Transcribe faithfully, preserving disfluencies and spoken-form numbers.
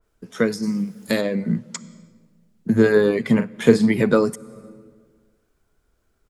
the prison, um, the kind of prison rehabilitation